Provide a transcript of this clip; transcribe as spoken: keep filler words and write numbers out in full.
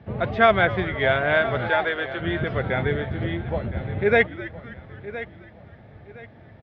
ਅੱਛਾ ਮੈਸੇਜ ਗਿਆ ਹੈ ਬੱਚਿਆਂ ਦੇ ਵਿੱਚ ਵੀ ਤੇ ਵੱਡਿਆਂ ਦੇ ਵਿੱਚ ਵੀ। ਇਹਦਾ